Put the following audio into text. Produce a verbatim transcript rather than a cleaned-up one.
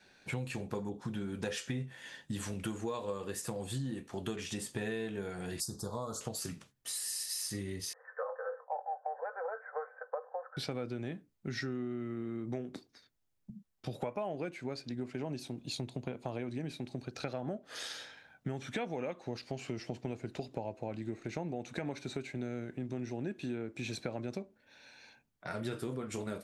champions qui ont pas beaucoup de d'H P, ils vont devoir euh, rester en vie et pour dodge des spells, euh, et cetera. Je pense que c'est c'est super intéressant. En, en, en vrai de vrai, tu vois, je sais pas trop ce que ça va donner. Je bon. Pourquoi pas, en vrai, tu vois, c'est League of Legends, ils sont, ils sont trompés, enfin Riot Games, ils sont trompés très rarement. Mais en tout cas, voilà, quoi, je pense, je pense qu'on a fait le tour par rapport à League of Legends. Bon, en tout cas, moi, je te souhaite une, une bonne journée, puis, euh, puis j'espère à bientôt. À bientôt, bonne journée à toi.